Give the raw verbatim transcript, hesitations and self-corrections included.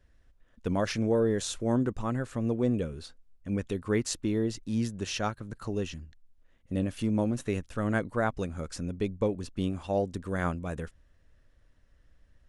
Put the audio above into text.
The Martian warriors swarmed upon her from the windows, and with their great spears eased the shock of the collision, and in a few moments they had thrown out grappling hooks and the big boat was being hauled to ground by their